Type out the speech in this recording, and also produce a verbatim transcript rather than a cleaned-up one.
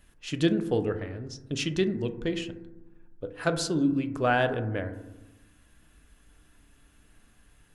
She didn't fold her hands, and she didn't look patient, but absolutely glad and merry.